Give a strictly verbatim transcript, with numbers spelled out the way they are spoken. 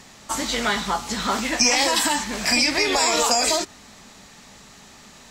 Sausage in my hot dog. Yes. Could you be my sausage?